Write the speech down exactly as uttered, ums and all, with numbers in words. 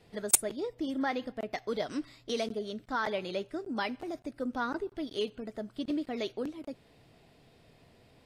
செய்ய தீர்மானிக்கப்பட்ட உரம் இலங்கையின் காலநிலைக்கும் மண்வளத்திற்கும் பாதிப்பை ஏற்படுத்தும் கிருமிகளை உள்ளடக்கி